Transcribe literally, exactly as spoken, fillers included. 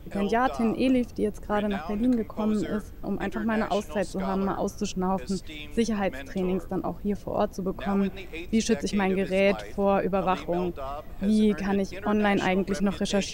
Die Kandidatin Elif, die jetzt gerade nach Berlin gekommen ist, um einfach mal eine Auszeit zu haben, mal auszuschnaufen, Sicherheitstrainings dann auch hier vor Ort zu bekommen. Wie schütze ich mein Gerät vor Überwachung? Wie kann ich online eigentlich noch recherchieren?